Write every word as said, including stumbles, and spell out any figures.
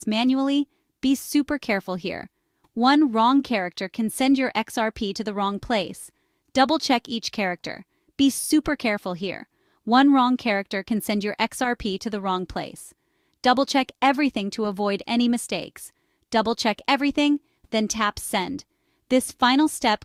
manually, be super careful here. One wrong character can send your X R P to the wrong place. Double check each character. Be super careful here. One wrong character can send your X R P to the wrong place. Double check everything to avoid any mistakes. Double check everything, then tap send. This final step